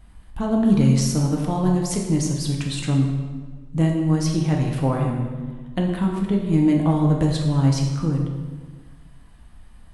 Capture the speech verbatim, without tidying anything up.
Palamedes saw the falling of sickness of Sir Tristram. Then was he heavy for him, and comforted him in all the best wise he could.